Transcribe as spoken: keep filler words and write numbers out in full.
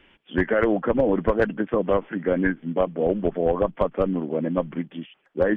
zvekare ukama huri pakati peSouth Africa neZimbabwe haumbobva hwakapatsanurwa nemaBritish.